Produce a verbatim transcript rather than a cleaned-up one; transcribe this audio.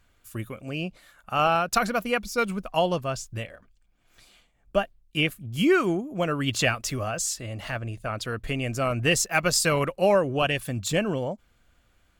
frequently, uh, talks about the episodes with all of us there. But if you want to reach out to us and have any thoughts or opinions on this episode or What If in general,